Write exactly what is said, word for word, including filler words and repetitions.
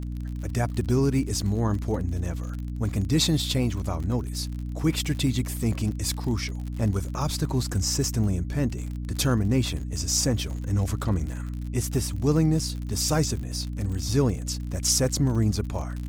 Adaptability is more important than ever. When conditions change without notice, quick strategic thinking is crucial. And with obstacles consistently impending, determination is essential in overcoming them. It's this willingness, decisiveness, and resilience that sets Marines apart.